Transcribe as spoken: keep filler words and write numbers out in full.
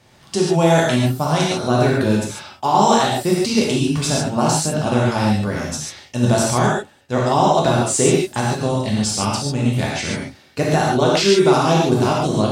activewear, and fine leather goods, all at fifty to eighty percent less than other high-end brands. And the best part? They're all about safe, ethical, and responsible manufacturing. Get that luxury vibe without the luxury.